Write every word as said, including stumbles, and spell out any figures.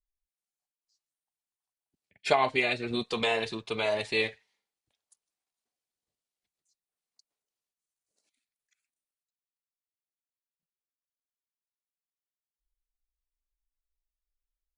Ciao Pietro, tutto bene, tutto bene, sì.